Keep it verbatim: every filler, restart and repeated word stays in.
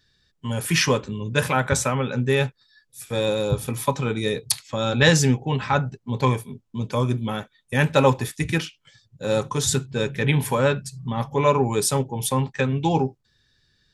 ما فيش وقت، انه داخل على كاس العالم للانديه في في الفتره اللي جايه، فلازم يكون حد متواجد متواجد معاه. يعني انت لو تفتكر آه، قصه كريم فؤاد مع كولر وسام قمصان كان دوره